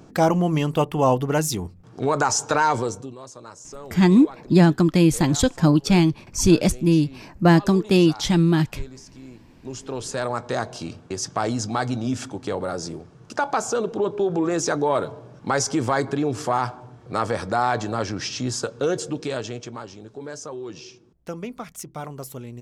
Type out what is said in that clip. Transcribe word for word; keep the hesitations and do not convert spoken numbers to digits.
o momento atual do Brasil. Khánh do công ty sản xuất khẩu trang xê ét đê và công ty Tramark. Nos trouxeram até aqui, esse país magnífico que é o Brasil, que está passando por uma turbulência agora, mas que vai triunfar na verdade, na justiça, antes do que a gente imagina. E começa hoje. Também participaram da solenidade